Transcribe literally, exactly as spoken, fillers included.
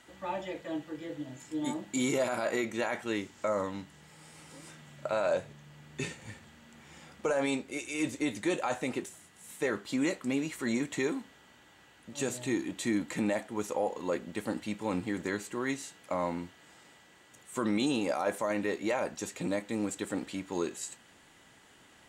a project on forgiveness, you know? Yeah, exactly. Um, uh, but I mean, it, it's it's good. I think it's therapeutic, maybe for you too, just okay. to to connect with all like different people and hear their stories. Um, for me, I find it, yeah, just connecting with different people is